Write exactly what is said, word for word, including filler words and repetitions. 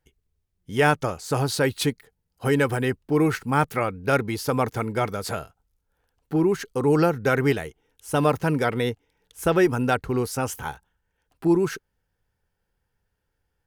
या त सहशैक्षिक, होइन भने पुरुष मात्र डर्बी समर्थन गर्दछ। पुरुष रोलर डर्बीलाई समर्थन गर्ने सबैभन्दा ठुलो संस्था पुरुष